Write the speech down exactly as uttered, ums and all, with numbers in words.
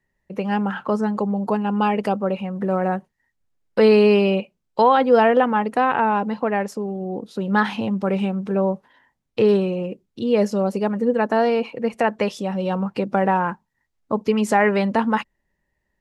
que tengan más cosas en común con la marca, por ejemplo, ¿verdad? Eh, o ayudar a la marca a mejorar su, su imagen, por ejemplo. Eh, y eso, básicamente se trata de, de estrategias, digamos que para optimizar ventas más